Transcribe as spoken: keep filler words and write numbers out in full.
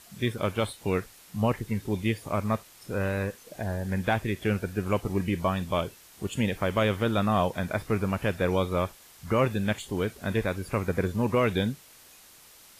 these are just for marketing tool. These are not uh, uh, mandatory terms that the developer will be bound by, which means if I buy a villa now and as per the maquette there was a garden next to it and later I discovered that there is no garden,